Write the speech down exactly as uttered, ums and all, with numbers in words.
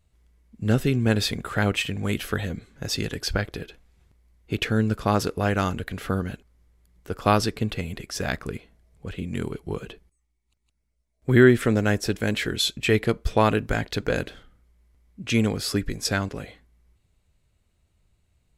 Nothing menacing crouched in wait for him, as he had expected. He turned the closet light on to confirm it. The closet contained exactly what he knew it would. Weary from the night's adventures, Jacob plodded back to bed. Gina was sleeping soundly.